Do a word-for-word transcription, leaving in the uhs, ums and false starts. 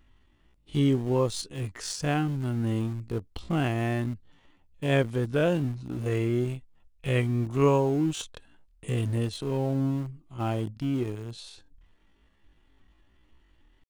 He was examining the plan, evidently engrossed in his own ideas.